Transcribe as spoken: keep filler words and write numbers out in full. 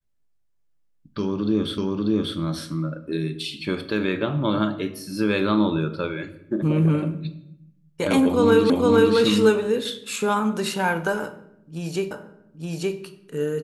Doğru diyorsun, doğru diyorsun aslında. Ee, çiğ köfte vegan mı? Ha, etsizi vegan oluyor tabii. Hı hı. Ya Ya en kolay onun, dış- kolay onun dışında ulaşılabilir. Şu an dışarıda yiyecek yiyecek